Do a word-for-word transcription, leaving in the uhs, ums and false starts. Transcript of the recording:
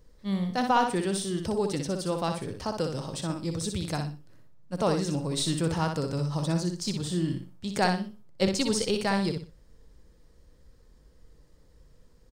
嗯，但发觉就是透过检测之后发觉他得的好像也不是 B 肝，那到底是怎么回事？就他得的好像是既不是 B 肝，哎，既不是 A 肝，也